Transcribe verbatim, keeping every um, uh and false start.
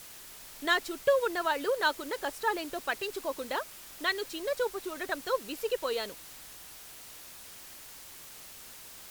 నా చుట్టూ ఉన్నవాళ్ళు నాకున్న కష్టాలేంటో పట్టించుకోకుండా నన్ను చిన్నచూపు చూడటంతో విసిగిపోయాను.